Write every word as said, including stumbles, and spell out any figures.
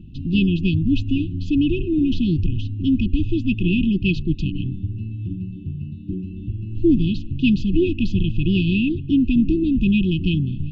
Llenos de angustia, se miraron unos a otros, incapaces de creer lo que escuchaban. Judas, quien sabía que se refería a él, intentó mantener la calma.